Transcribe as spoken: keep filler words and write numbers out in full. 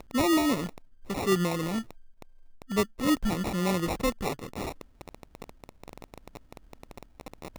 No, no, pursued Mortimer. But threepence and then it was foot packets.